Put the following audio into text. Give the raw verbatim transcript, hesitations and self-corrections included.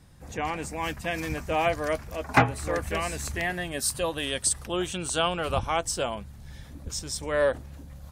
John is line tending the diver up, up to the surface. Where John is standing is still the exclusion zone or the hot zone. This is where